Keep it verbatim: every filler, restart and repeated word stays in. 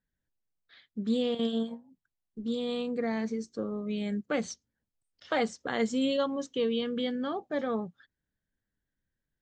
Bien, bien, gracias, todo bien. Pues, pues, así digamos que bien, bien no, pero